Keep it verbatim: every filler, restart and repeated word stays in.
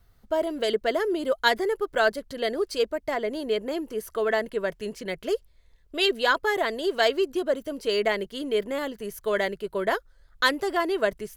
పరం వెలుపల మీరు అదనపు ప్రాజెక్టులను చేపట్టాలని నిర్ణయం తీసుకోవడానికి వర్తించినట్లే, మీ వ్యాపారాన్ని వైవిధ్యభరితం చేయడానికి నిర్ణయాలు తీసుకోవడానికి కూడా అంతగానే వర్తిస్తుంది.